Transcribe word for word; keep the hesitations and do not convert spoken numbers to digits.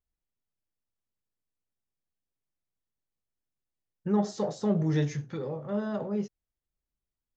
Non, sans, sans bouger, tu peux. Ah, oui.